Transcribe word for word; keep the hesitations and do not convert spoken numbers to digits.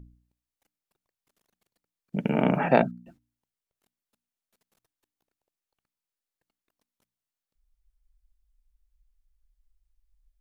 উম, হ্যাঁ।